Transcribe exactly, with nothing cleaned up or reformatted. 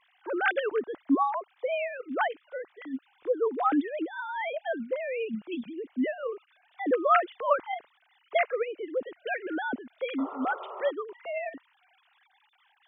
Her mother was a small, fair, white person with a wandering eye, a very diffuse nose, and a large forehead, decorated with a certain amount of thin, much frizzled hair.